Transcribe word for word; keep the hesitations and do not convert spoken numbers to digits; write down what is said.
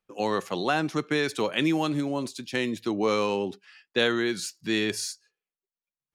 or a philanthropist or anyone who wants to change the world, there is this